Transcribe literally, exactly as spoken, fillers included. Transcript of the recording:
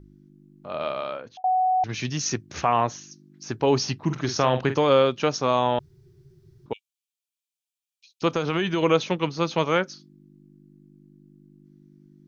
Euh, je me suis dit, c'est, enfin, c'est pas aussi cool que ça en prétend, euh, tu vois, ça. En... Toi, t'as jamais eu de relation comme ça sur Internet?